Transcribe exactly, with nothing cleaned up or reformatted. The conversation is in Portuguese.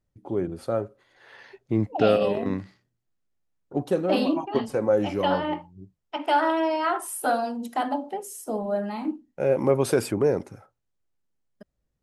coisa, sabe? É, Então, o que é normal quando você é mais é jovem. aquela, aquela ação de cada pessoa, né? É, mas você é ciumenta?